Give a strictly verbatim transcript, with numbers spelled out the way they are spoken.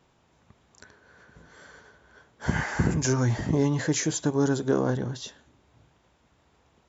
джой я не хочу с тобой разговаривать